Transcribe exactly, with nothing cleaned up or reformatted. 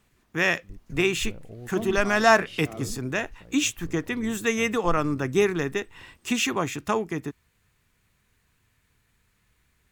ve değişik kötülemeler etkisinde iç tüketim yüzde yedi oranında geriledi. Kişi başı tavuk eti